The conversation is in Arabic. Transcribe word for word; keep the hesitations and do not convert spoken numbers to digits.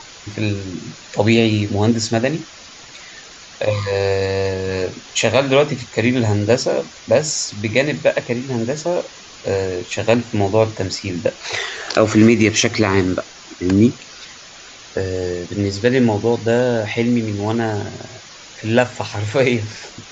في الطبيعي مهندس مدني. آه، شغال دلوقتي في كارير الهندسة، بس بجانب بقى كارير الهندسة آه، شغال في موضوع التمثيل ده أو في الميديا بشكل عام بقى، فاهمني؟ آه، بالنسبة لي الموضوع ده حلمي من وأنا في اللفة حرفيا.